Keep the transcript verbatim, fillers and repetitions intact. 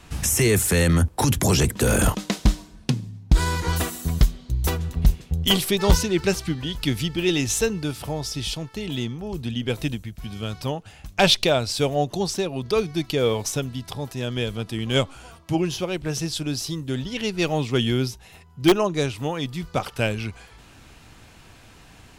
C F M, coup de projecteur. Il fait danser les places publiques, vibrer les scènes de France et chanter les mots de liberté depuis plus de vingt ans. H K sera en concert au Dock de Cahors samedi trente et un mai à vingt et une heures pour une soirée placée sous le signe de l'irrévérence joyeuse, de l'engagement et du partage.